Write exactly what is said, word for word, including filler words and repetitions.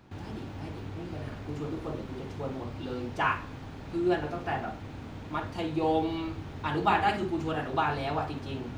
ได้ดิได้ดิไม่มีปัญหากูชวนทุกคนเดี๋ยวกูจะชวนหมดเลยจ้ะเพื่อนเราตั้งแต่แบบมัธยมอนุบาลได้คือกูชวนอนุบาลแล้วอะจริงๆ